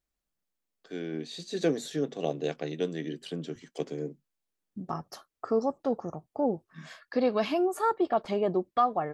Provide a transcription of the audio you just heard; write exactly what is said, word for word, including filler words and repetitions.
그 "실질적인 수익은 더 난다." 약간 이런 얘기를 들은 적이 있거든. 맞아. 그것도 그렇고 음. 그리고 행사비가 되게 높다고